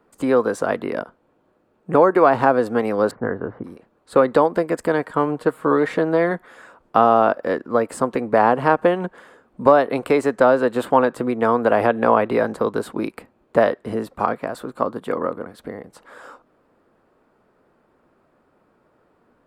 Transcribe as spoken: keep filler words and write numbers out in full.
steal this idea. Nor do I have as many listeners as he. So I don't think it's going to come to fruition there, uh, like something bad happen. But in case it does, I just want it to be known that I had no idea until this week that his podcast was called The Joe Rogan Experience.